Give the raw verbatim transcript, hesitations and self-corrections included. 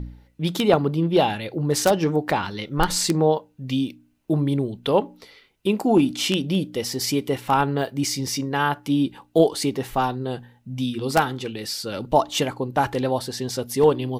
vi chiediamo di inviare un messaggio vocale massimo di un minuto in cui ci dite se siete fan di Cincinnati o siete fan di Los Angeles, un po' ci raccontate le vostre sensazioni,